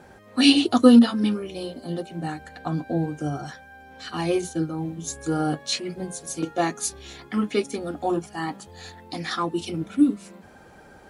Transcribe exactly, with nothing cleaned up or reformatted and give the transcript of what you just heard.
We are going down memory lane and looking back on all the highs, the lows, the achievements, the setbacks, and reflecting on all of that and how we can improve.